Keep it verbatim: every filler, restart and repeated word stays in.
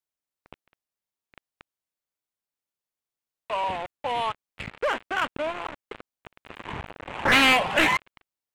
Oh, fuck.